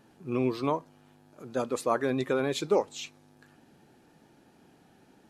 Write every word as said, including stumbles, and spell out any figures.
nužno da do slaganja nikada neće doći.